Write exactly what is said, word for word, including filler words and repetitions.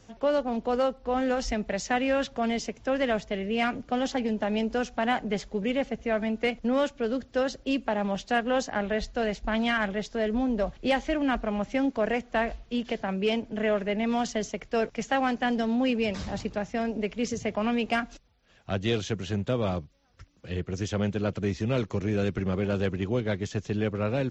codo con codo con los empresarios, con el sector de la hostelería, con los ayuntamientos para descubrir efectivamente nuevos productos y para mostrarlos al resto de España, al resto del mundo y hacer una promoción correcta y que también reordenemos el sector que está aguantando muy bien la situación de crisis económica. Ayer se presentaba eh, precisamente la tradicional corrida de primavera de Brihuega que se celebrará el